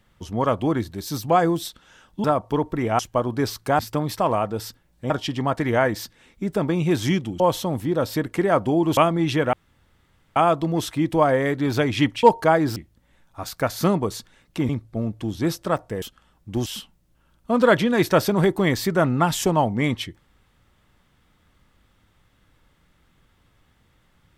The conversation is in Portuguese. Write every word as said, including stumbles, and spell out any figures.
Os moradores desses bairros, lugares apropriados para o descarte, estão instaladas em parte de materiais e também resíduos possam vir a ser criadouros famigerados do mosquito Aedes aegypti. Locais, as caçambas, que em pontos estratégicos dos... Andradina está sendo reconhecida nacionalmente